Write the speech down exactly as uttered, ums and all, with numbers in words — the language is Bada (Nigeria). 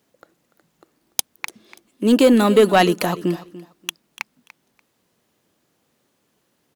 Ningke nombe gwali kaku.